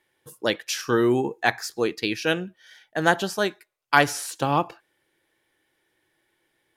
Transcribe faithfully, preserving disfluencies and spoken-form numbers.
like true exploitation. And that just like, I stop